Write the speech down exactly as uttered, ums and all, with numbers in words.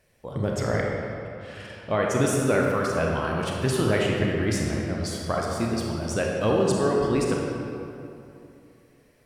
Well, that's all right. All right, so this is our first headline, which this was actually pretty recent. I was surprised to see this one. Is that Owensboro Police Department